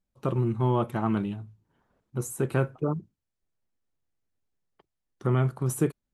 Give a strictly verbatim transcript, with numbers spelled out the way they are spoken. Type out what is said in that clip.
أكتر من هو كعمل يعني. بس كانت تمام. بس